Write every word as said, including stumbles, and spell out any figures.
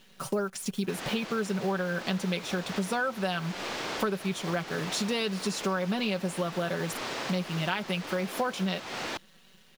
clerks to keep his papers in order and to make sure to preserve them for the future record. She did destroy many of his love letters, making it, I think, very fortunate